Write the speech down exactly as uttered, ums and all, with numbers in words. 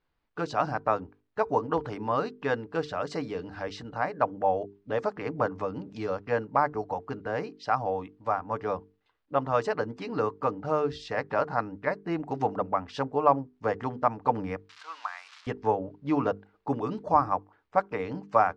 cơ sở hạ tầng, các quận đô thị mới trên cơ sở xây dựng hệ sinh thái đồng bộ để phát triển bền vững dựa trên ba trụ cột kinh tế, xã hội và môi trường. Đồng thời xác định chiến lược Cần Thơ sẽ trở thành trái tim của vùng đồng bằng sông Cửu Long về trung tâm công nghiệp, thương mại, dịch vụ, du lịch, cung ứng khoa học, phát triển và